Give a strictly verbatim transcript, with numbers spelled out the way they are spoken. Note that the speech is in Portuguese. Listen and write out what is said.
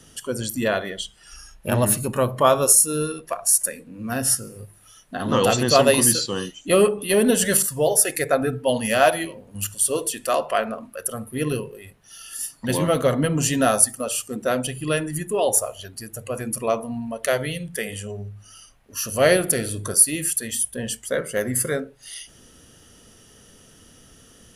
as coisas diárias. Ela uhum. fica preocupada se, pá, se tem, não é? Se, não, não, não está habituada a isso. Eu, eu ainda joguei futebol, sei que é estar dentro de balneário, uns com os outros e tal, pá, não, é tranquilo. Eu, eu, mas claro. mesmo agora, mesmo o ginásio que nós frequentamos, aquilo é individual, sabes? A gente entra para dentro lá de uma cabine, tens o, o chuveiro, tens o cacifo, tens, tens, percebes? É diferente.